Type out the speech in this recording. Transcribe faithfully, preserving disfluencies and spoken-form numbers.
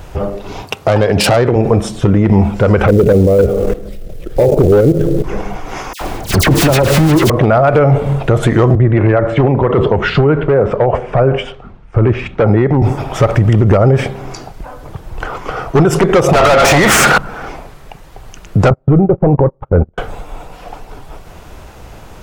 eine Entscheidung, uns zu lieben. Damit haben wir dann mal aufgeräumt. Es gibt Narrative über Gnade, dass sie irgendwie die Reaktion Gottes auf Schuld wäre, ist auch falsch, völlig daneben, sagt die Bibel gar nicht. Und es gibt das Narrativ, dass Sünde von Gott trennt.